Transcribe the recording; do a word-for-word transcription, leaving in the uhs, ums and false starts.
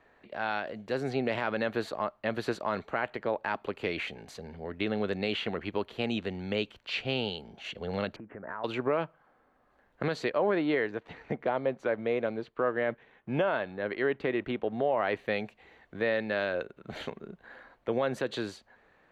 Uh, it doesn't seem to have an emphasis on, emphasis on practical applications. And we're dealing with a nation where people can't even make change. And we want to teach them algebra. I'm going to say, over the years, the, the comments I've made on this program, none have irritated people more, I think, than uh, the ones such as